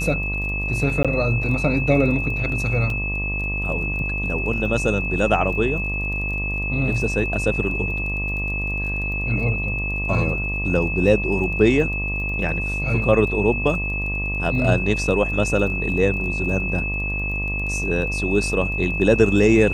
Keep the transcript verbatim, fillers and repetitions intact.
نفسك تسافر مثلا ايه الدولة اللي ممكن تحب تسافرها؟ هقول لك، لو قلنا مثلا بلاد عربية، مم. نفسي أسا- اسافر الاردن. الأردن. اه ايوه. لو بلاد اوروبية، يعني في في ايوه. قارة اوروبا، هبقى مم. نفسي اروح مثلا اللي هي نيوزيلندا، س- سويسرا، البلاد اللي هي